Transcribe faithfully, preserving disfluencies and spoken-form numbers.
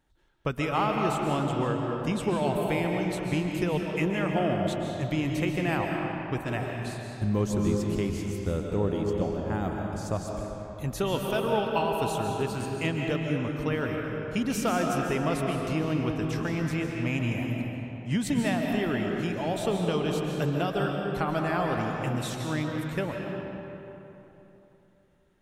But the obvious ones were, these were all families being killed in their homes and being taken out with an axe. In most of these cases, the authorities don't have a suspect. Until a federal officer, this is M W McClary, he decides that they must be dealing with a transient maniac. Using that theory, he also noticed another commonality in the string of killing.